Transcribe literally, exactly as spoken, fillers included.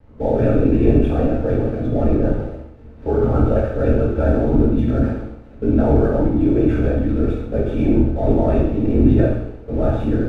While having the in-China framework is one event. For context, right, let's dive a little bit deeper. The number of new internet users that came online in India the last year